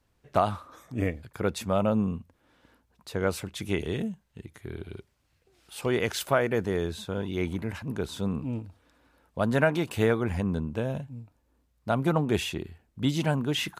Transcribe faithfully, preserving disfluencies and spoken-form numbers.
다. 예. 그렇지만은 제가 솔직히 그 소위 엑스파일에 대해서 얘기를 한 것은 음. 완전하게 개혁을 했는데 음. 남겨놓은 것이 미진한 것이